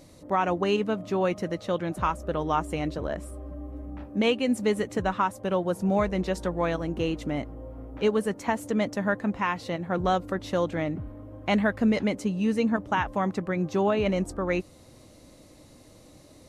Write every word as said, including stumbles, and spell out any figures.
brought a wave of joy to the Children's Hospital Los Angeles. Meghan's visit to the hospital was more than just a royal engagement. It was a testament to her compassion, her love for children, and her commitment to using her platform to bring joy and inspiration.